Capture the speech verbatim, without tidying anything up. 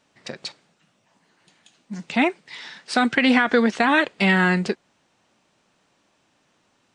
it. Okay, so I'm pretty happy with that, and